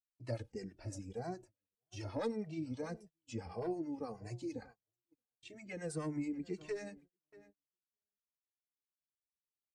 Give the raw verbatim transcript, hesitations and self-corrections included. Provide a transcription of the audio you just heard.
در دل پذیرد جهان گیرد جهان او را نگیرد. چی میگه نظامی؟ میگه که